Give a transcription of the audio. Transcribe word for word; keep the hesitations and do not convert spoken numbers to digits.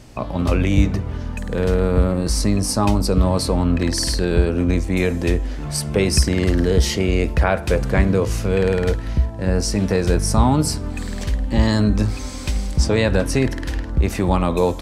On a lead uh, synth sounds and also on this uh, really weird, uh, spacey, lushy, carpet kind of uh, uh, synthesized sounds. And so yeah, that's it. If you wanna go